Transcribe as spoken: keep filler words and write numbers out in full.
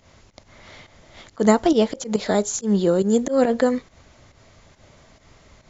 куда поехать отдыхать с семьей недорого